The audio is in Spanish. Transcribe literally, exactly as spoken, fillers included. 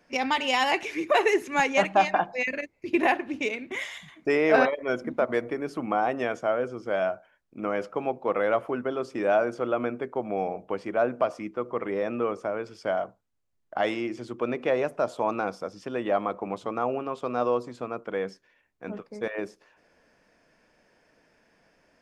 Decía mareada que me iba a desmayar, que ya no podía respirar bien. Sí, Ah, bueno, es que también tiene su maña, ¿sabes? O sea, no es como correr a full velocidad, es solamente como pues ir al pasito corriendo, ¿sabes? O sea, ahí se supone que hay hasta zonas, así se le llama, como zona uno, zona dos y zona tres. ok. Entonces,